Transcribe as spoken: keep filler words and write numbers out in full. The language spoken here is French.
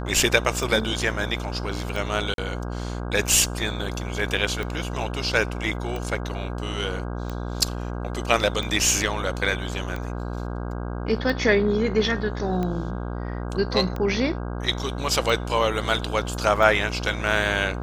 Et c'est à partir de la deuxième année qu'on choisit vraiment le, la discipline qui nous intéresse le plus, mais on touche à tous les cours, fait qu'on peut, euh, on peut prendre la bonne décision là, après la deuxième année. Et toi, tu as une idée déjà de ton, de ton oh. projet? Écoute, moi, ça va être probablement le droit du travail. Hein. Je suis tellement